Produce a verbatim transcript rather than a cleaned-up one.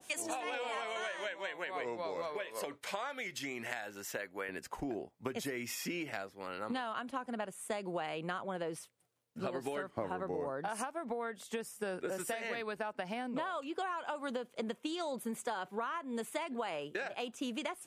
It's oh, wait, wait, wait, wait, wait, wait, wait, whoa, whoa, whoa, wait. So Tommy Jean has a Segway and it's cool, but it's, J C has one. And I'm, no, I'm talking about a Segway, not one of those hoverboard. Surf, hoverboard. hoverboards. A hoverboard's just the, the, the Segway same. Without the handle. No, you go out over the in the fields and stuff, riding the Segway, yeah. the A T V. That's